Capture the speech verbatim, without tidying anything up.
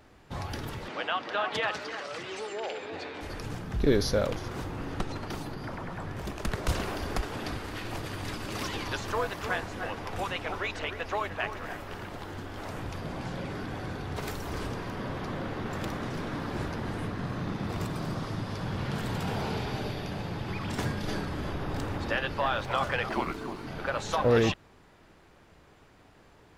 We're not done yet. Kill yourself. Destroy the transport before they can retake the droid factory. Standard fire's not gonna come. We've got to stop the ship.